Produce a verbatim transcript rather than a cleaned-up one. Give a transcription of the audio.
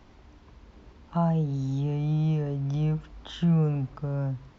ай я я девчонка